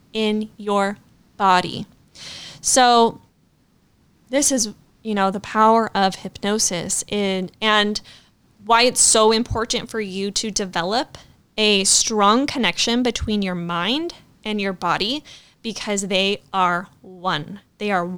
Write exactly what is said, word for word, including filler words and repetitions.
in your body. So this is, you know, the power of hypnosis in, and why it's so important for you to develop a strong connection between your mind and your body, because they are one. They are